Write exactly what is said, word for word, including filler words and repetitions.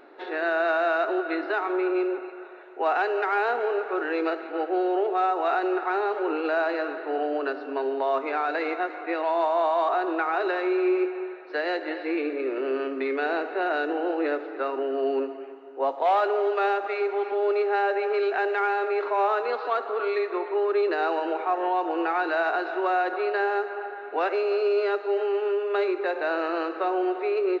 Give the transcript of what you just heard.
شاءوا بزعمهم وأنعام حرمت ظهورها وأنعام لا يذكرون اسم الله عليها افتراء عليه سيجزيهم بما كانوا يفترون. وقالوا ما في بطون هذه الأنعام خالصة لذكورنا ومحرم على أزواجنا وإن يكن ميتة فهم فيه